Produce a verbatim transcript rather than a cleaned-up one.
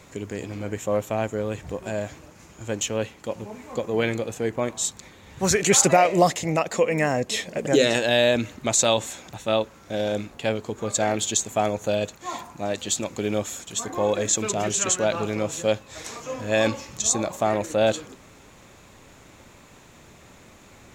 Could have beaten them maybe four or five really, but uh, eventually got the got the win and got the three points. Was it just about lacking that cutting edge at the yeah, end? Um, myself, I felt. Um, Kev a couple of times, just the final third, like just not good enough. Just the quality sometimes just weren't good enough for um, just in that final third.